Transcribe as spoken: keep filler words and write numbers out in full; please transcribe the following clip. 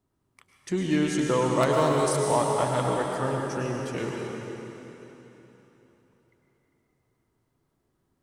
Two years ago, right on this spot, I had a recurrent dream too.